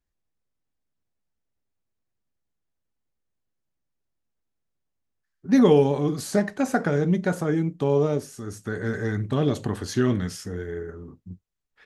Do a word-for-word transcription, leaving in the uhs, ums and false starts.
Digo, sectas académicas hay en todas, este, e- en todas las profesiones. eh,